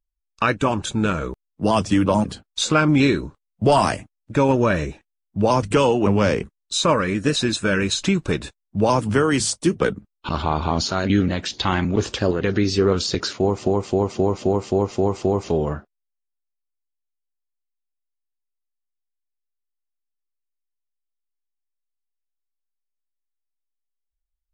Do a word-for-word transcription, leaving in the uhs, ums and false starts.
I don't know. What you don't? Slam you. Why? Go away. What go away? Sorry, this is very stupid. What very stupid? Ha ha ha, see you next time with Teletubby zero six four four four four four four four four four.